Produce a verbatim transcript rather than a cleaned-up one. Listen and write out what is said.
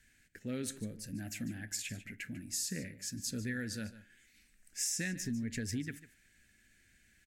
Close quotes, and that's from Acts chapter twenty-six. And so there is a sense in which, as he def-